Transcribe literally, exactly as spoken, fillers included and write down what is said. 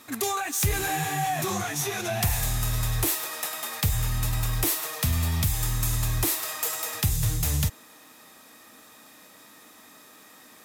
Дурачины, дурачины.